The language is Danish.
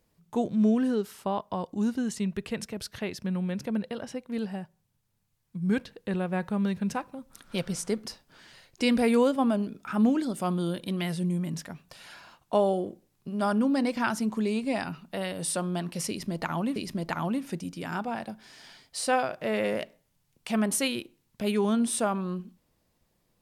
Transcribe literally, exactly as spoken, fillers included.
god mulighed for at udvide sin bekendtskabskreds med nogle mennesker, man ellers ikke ville have mødt eller være kommet i kontakt med? Ja, bestemt. Det er en periode, hvor man har mulighed for at møde en masse nye mennesker. Og når nu man ikke har sine kollegaer, øh, som man kan ses med dagligt, ses med dagligt, fordi de arbejder, så øh, kan man se perioden som